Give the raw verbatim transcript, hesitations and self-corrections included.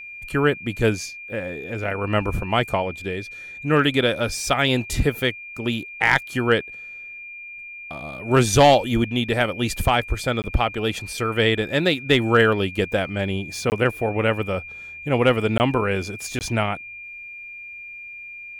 accurate because, uh, as I remember from my college days, in order to get a, a scientifically accurate uh, result, you would need to have at least five percent of the population surveyed, and, and they, they rarely get that many. So therefore, whatever the you know whatever the number is, it's just not